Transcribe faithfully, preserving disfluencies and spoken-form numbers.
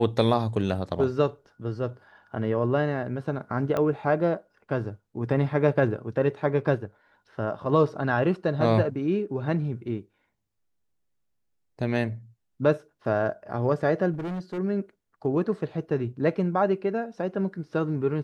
وتطلعها كلها طبعا. بالظبط بالظبط. انا والله انا مثلا عندي اول حاجه كذا، وتاني حاجه كذا، وتالت حاجه كذا، فخلاص انا عرفت انا هبدا اه بايه وهنهي بايه. تمام. بس فهو ساعتها البرين ستورمنج قوته في الحته دي، لكن بعد كده ساعتها ممكن تستخدم البرين